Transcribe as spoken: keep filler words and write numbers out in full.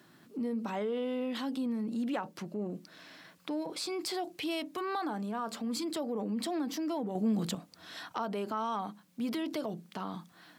말하기는 입이 아프고 또 신체적 피해뿐만 아니라 정신적으로 엄청난 충격을 먹은 거죠. 아, 내가 믿을 데가 없다.